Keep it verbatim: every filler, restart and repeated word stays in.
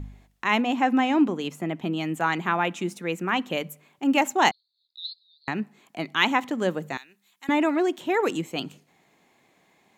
I may have my own beliefs and opinions on how I choose to raise my kids, and guess what? And I have to live with them, and I don't really care what you think.